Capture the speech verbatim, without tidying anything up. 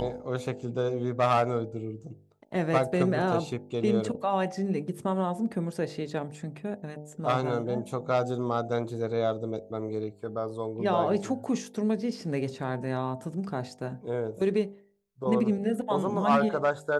Eee, o şekilde bir bahane uydururdun. Evet, Ben benim kömür aa, taşıyıp benim çok geliyorum. acil gitmem lazım. Kömür taşıyacağım çünkü. Evet, Aynen benim madende. çok acil madencilere yardım etmem gerekiyor. Ben Ya Zonguldak'a ay çok gidiyorum. koşturmacı içinde geçerdi ya. Tadım kaçtı. Evet, Böyle bir ne doğru. bileyim ne O zaman zaman hangi arkadaşlar